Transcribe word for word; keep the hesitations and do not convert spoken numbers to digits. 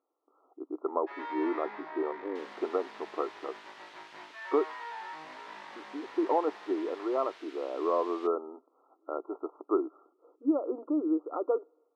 Is it a multi-view like you see on mm. conventional postcards? But do you see honesty and reality there rather than uh, just a spoof? Yeah, indeed. I don't